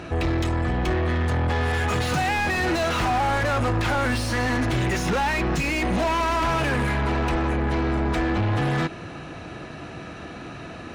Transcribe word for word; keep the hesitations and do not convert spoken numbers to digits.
It's like deep water.